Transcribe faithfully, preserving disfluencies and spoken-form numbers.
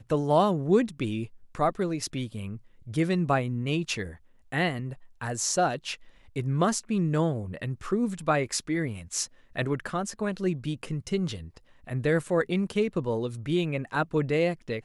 The law would be, properly speaking, given by nature, and, as such, it must be known and proved by experience, and would consequently be contingent, and therefore incapable of being an apodeictic